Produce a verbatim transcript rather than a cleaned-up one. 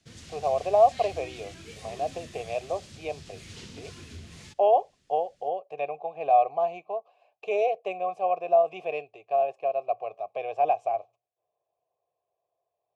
tu sabor de helado preferido. Imagínate tenerlo siempre, ¿sí? O, o, o tener un congelador mágico que tenga un sabor de helado diferente cada vez que abras la puerta, pero es al azar.